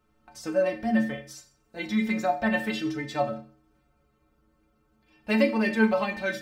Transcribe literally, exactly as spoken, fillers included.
so that it benefits. They do things that are beneficial to each other. They think what they're doing behind closed